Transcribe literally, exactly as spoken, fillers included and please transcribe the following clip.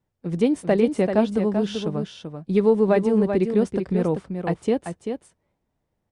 В день столетия каждого высшего его выводил на перекресток миров Отец,